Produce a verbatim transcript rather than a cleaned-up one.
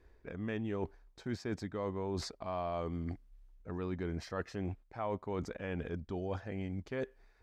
a manual, two sets of goggles, um, a really good instruction, power cords, and a door hanging kit.